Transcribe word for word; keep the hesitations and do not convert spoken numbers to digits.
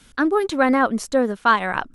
I'm going to run out and stir the fire up.